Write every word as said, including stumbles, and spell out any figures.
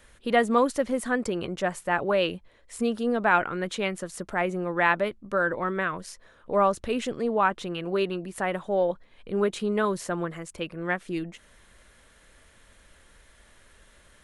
He does most of his hunting in just that way, sneaking about on the chance of surprising a rabbit, bird, or mouse, or else patiently watching and waiting beside a hole in which he knows someone has taken refuge.